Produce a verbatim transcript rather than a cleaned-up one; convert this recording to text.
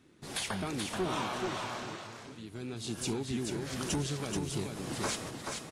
当你负比分呢是九比五，株式会的一天。